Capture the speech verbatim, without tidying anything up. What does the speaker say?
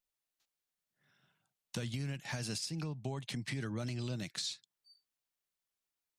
The unit has a single board computer running Linux.